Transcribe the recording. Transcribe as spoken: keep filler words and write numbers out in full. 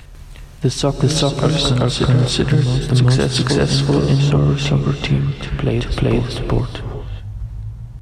The Soccer Soccers are considered the most successful indoor soccer team to play the sport.